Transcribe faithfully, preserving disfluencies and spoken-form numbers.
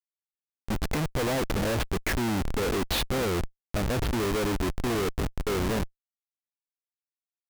It's impolite to ask the tree for its stay unless you are ready to hear it in full length.